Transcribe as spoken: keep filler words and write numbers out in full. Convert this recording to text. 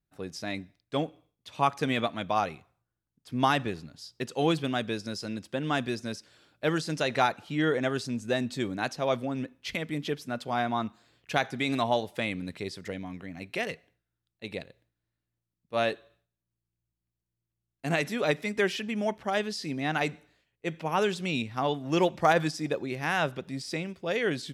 athletes saying, don't talk to me about my body. It's my business. It's always been my business, and it's been my business ever since I got here and ever since then too. And that's how I've won championships, and that's why I'm on track to being in the Hall of Fame in the case of Draymond Green. I get it. I get it. But, and I do, I think there should be more privacy, man. I, it bothers me how little privacy that we have, but these same players who